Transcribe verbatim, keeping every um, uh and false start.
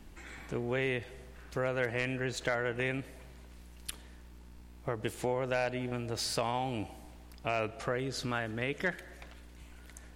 the way Brother Henry started in, or before that, even the song, I'll Praise My Maker.